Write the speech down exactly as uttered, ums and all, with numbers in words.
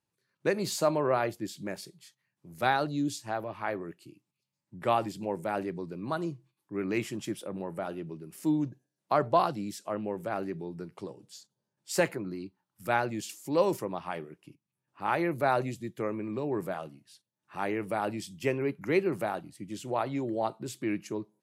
Let me summarize this message. Values have a hierarchy. God is more valuable than money. Relationships are more valuable than food. Our bodies are more valuable than clothes. Secondly, values flow from a hierarchy. Higher values determine lower values. Higher values generate greater values, which is why you want the spiritual